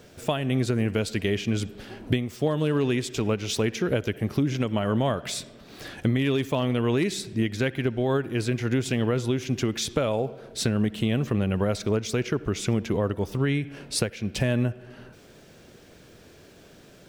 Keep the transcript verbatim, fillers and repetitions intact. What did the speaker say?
Findings of the investigation is being formally released to legislature at the conclusion of my remarks. Immediately following the release, the Executive Board is introducing a resolution to expel Senator McKeon from the Nebraska Legislature pursuant to Article three, Section ten